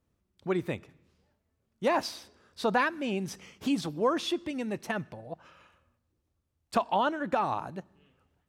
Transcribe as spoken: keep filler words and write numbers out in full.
What do you think? Yes. So that means he's worshiping in the temple to honor God